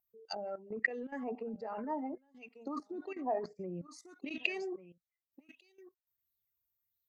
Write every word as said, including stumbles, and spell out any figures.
अ, निकलना है, कहीं जाना है, तो उसमें कोई हर्ज नहीं है। लेकिन